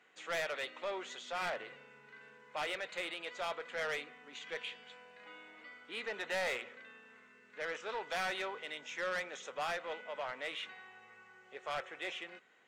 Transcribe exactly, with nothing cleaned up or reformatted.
threat of a closed society by imitating its arbitrary restrictions. Even today, there is little value in ensuring the survival of our nation if our tradition